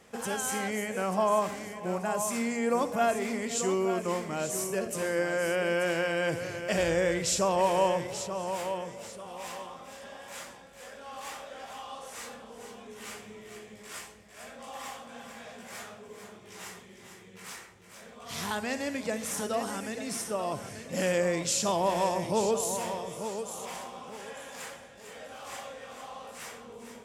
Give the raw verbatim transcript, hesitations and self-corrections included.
سینه ها منزیر و پریشون و مستته ای شاه همه نمیگن صدا همه نیستا ای شاه